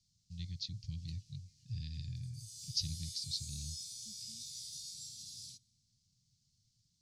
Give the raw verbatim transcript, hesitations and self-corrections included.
negativ påvirkning af, af tilvækst og så videre. Okay.